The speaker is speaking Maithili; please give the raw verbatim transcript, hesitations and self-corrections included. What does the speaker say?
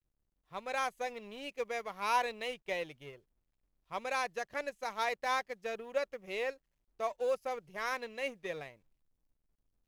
हमरा संग नीक व्यवहार नहि कयल गेल। हमरा जखन सहायताक जरूरत भेल तँ ओसब ध्यान नहि देलनि।